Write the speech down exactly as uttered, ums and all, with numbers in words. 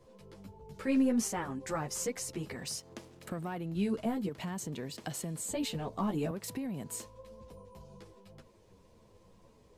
Premium sound drives six speakers, providing you and your passengers a sensational audio experience.